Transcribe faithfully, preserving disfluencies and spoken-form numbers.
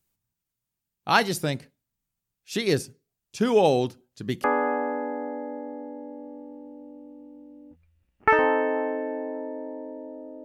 I just think she is too old to be...